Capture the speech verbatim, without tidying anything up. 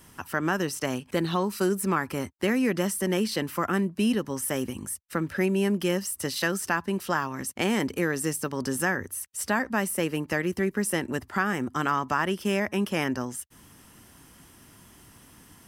for Mother's Day, then Whole Foods Market. They're your destination for unbeatable savings, from premium gifts to show-stopping flowers and irresistible desserts. Start by saving thirty-three percent with Prime on all body care and candles.